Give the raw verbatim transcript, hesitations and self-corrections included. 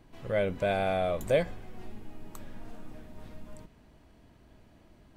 right about there.